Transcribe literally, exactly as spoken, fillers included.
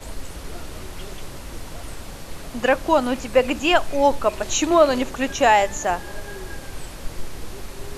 Дракон, у тебя где око? Почему оно не включается?